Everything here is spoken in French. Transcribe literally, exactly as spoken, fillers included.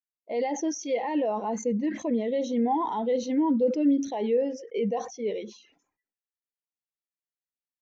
Elle associait alors à ses deux premiers régiments un régiment d'automitrailleuses et d'artillerie.